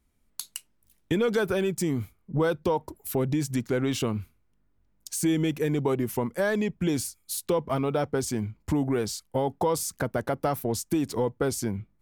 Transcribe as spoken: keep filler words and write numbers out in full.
E no get anything wey talk for dis declaration say make anybody from any place stop another person progress or cause katakata for state or person.